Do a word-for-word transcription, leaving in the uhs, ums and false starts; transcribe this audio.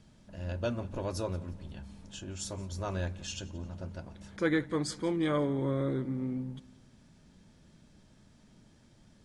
będą prowadzone w Lubinie? Czy już są znane jakieś szczegóły na ten temat? Tak jak Pan wspomniał,